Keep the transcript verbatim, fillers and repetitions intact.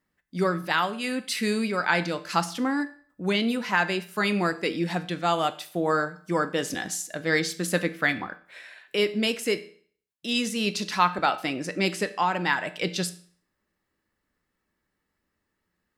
your value to your ideal customer when you have a framework that you have developed for your business, a very specific framework. It makes it easy to talk about things. It makes it automatic. It just